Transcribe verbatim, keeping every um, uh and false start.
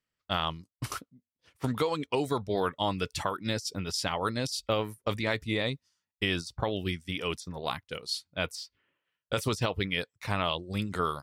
um, from going overboard on the tartness and the sourness of, of the I P A is probably the oats and the lactose. That's that's what's helping it kind of linger